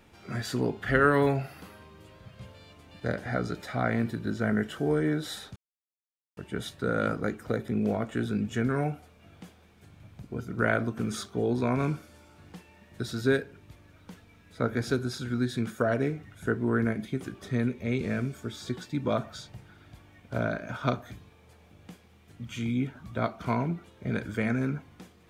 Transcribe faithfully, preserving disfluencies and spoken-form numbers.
Nice little apparel that has a tie into designer toys, or just uh, like collecting watches in general, with rad looking skulls on them. This is it. So like I said, this is releasing Friday, February nineteenth at ten A M for sixty bucks. Uh, huck g dot com and at Vannon